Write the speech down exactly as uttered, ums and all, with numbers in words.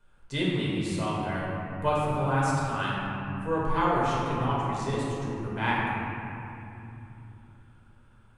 Dimly he saw her, but for the last time, for a power she could not resist drew her back.